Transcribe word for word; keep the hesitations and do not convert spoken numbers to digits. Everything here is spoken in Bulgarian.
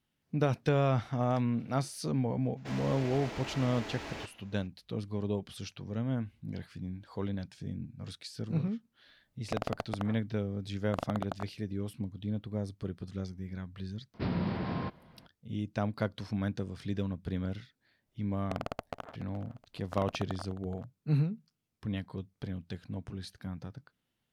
Да, та, ам, аз моя, моя, моя лово почна чак като студент, т.е. горе-долу по същото време. Играх в един Холинет, в един руски сървър. Mm-hmm. И след това, като заминах да живея в Англия две хиляди и осма година, тогава за първи път влязах да играя в Blizzard. И там, както в момента в Lidl, например, има прино, такива ваучери за WoW, mm-hmm. по някои от прино Технополис и така нататък.